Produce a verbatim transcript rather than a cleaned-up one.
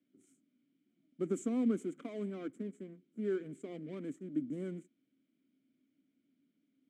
But the psalmist is calling our attention here in Psalm one as he begins